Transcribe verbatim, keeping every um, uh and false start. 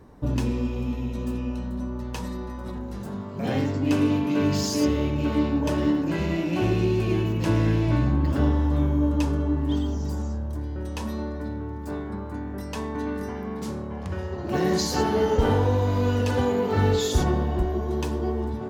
Let me be singing when the evening comes. Bless the Lord, O my soul.